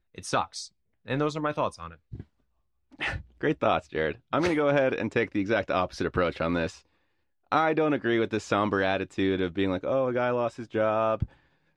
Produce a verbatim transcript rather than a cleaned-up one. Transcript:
it sucks. And those are my thoughts on it. Great thoughts, Jared. I'm going to go ahead and take the exact opposite approach on this. I don't agree with this somber attitude of being like, oh, a guy lost his job.